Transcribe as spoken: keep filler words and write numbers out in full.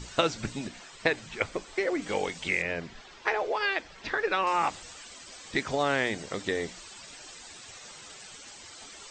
husband had, oh, here we go again. I don't want, turn it off. Decline, okay.